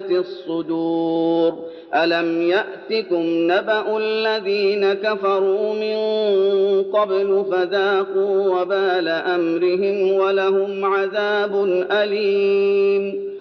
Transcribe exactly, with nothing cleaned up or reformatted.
الصدور ألم يأتكم نبأ الذين كفروا من قبل فذاقوا وبال أمرهم ولهم عذاب أليم